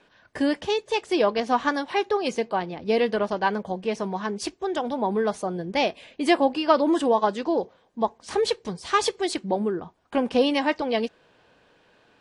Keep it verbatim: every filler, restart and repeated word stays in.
그 케이티엑스역에서 하는 활동이 있을 거 아니야. 예를 들어서 나는 거기에서 뭐 한 십 분 정도 머물렀었는데 이제 거기가 너무 좋아가지고 막 삼십 분, 사십 분씩 머물러. 그럼 개인의 활동량이